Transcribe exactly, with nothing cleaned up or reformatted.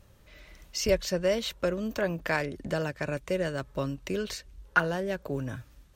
S'hi accedeix per un trencall de la carretera de Pontils a la llacuna.